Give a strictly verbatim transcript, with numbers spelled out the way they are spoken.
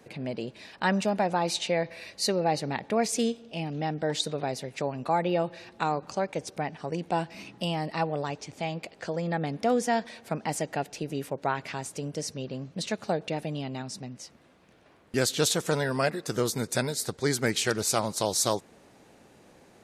Committee. I'm joined by Vice Chair Supervisor Matt Dorsey and Member Supervisor Joan Guardio. Our clerk is Brent Halipa, and I would like to thank Kalina Mendoza from S A Gov T V for broadcasting this meeting. Mister Clerk, do you have any announcements? Yes, just a friendly reminder to those in attendance to please make sure to silence all cell